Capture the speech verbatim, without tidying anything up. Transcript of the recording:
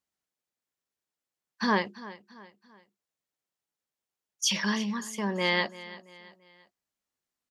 はい。違いますよね。